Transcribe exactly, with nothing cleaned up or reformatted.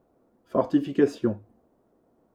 Fortification.